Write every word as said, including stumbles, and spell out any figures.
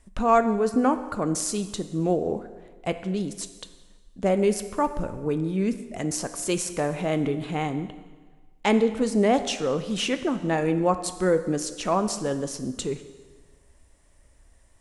Pardon was not conceded more, at least, than is proper when youth and success go hand in hand, and it was natural he should not know in what spirit Miss Chancellor listened to.